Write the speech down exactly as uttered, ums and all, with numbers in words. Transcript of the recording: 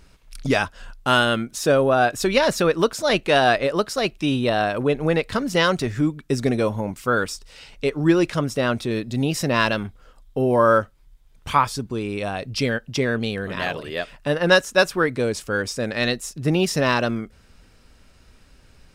Yeah. Um, so, uh, so yeah, so it looks like, uh, it looks like the, uh, when, when it comes down to who is going to go home first, it really comes down to Denise and Adam or possibly, uh, Jer- Jeremy or, or Natalie. Natalie yep. And, and that's, that's where it goes first. And, and it's Denise and Adam.